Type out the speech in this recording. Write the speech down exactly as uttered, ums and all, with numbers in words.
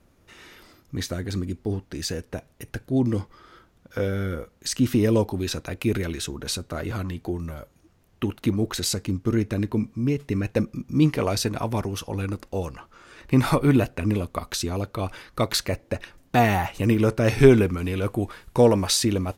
mistä aikaisemminkin puhuttiin, se, että, että kun ö, skifi-elokuvissa tai kirjallisuudessa tai ihan niin kuin tutkimuksessakin pyritään niin kuin miettimään, että minkälaisen avaruusolennot on, niin on yllättäen, niillä on kaksi jalkaa, kaksi kättä, pää, ja niillä on jotain hölmö, niillä on joku kolmas silmä